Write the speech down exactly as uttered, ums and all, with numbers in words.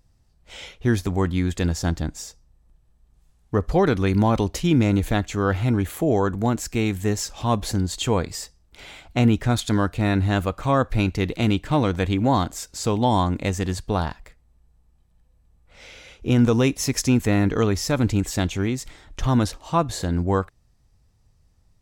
Here's the word used in a sentence. Reportedly, Model T manufacturer Henry Ford once gave this Hobson's choice. Any customer can have a car painted any color that he wants, so long as it is black. In the late sixteenth and early seventeenth centuries, Thomas Hobson worked